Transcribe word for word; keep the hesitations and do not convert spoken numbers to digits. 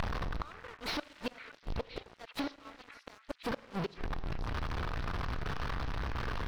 విశ్వవిద్యాలయం